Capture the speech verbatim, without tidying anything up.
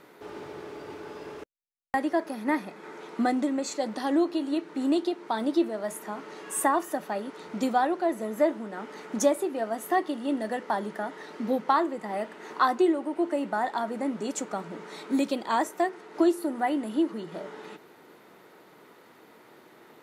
दादी का कहना है मंदिर में श्रद्धालुओं के लिए पीने के पानी की व्यवस्था, साफ सफाई, दीवारों का जर्जर होना जैसी व्यवस्था के लिए नगर पालिका, भोपाल विधायक आदि लोगों को कई बार आवेदन दे चुका हूं, लेकिन आज तक कोई सुनवाई नहीं हुई है।